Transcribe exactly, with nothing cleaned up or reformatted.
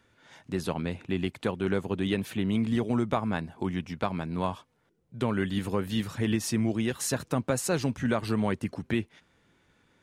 Désormais, les lecteurs de l'œuvre de Ian Fleming liront le barman au lieu du barman noir. Dans le livre Vivre et laisser mourir, certains passages ont pu largement été coupés.